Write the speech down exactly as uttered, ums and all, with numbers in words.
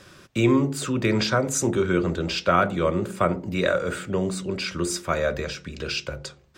Im zu den Schanzen gehörenden Stadion fanden die Eröffnungs- und Schlussfeier der Spiele statt.